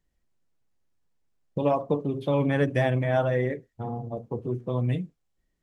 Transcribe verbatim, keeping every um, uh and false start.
चलो आपको पूछता हूँ, मेरे ध्यान में आ रहा है एक। हाँ, आपको पूछता हूँ मैं।